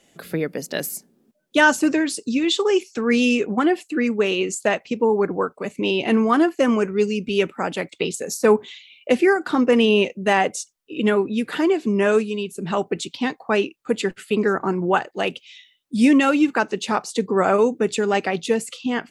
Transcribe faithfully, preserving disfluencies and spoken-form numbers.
for your business? Yeah. So there's usually three, one of three ways that people would work with me. And one of them would really be a project basis. So if you're a company that, you know, you kind of know you need some help, but you can't quite put your finger on what, like, you know, you've got the chops to grow, but you're like, I just can't